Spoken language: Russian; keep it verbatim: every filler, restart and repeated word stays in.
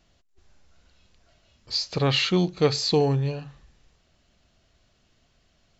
страшилка соня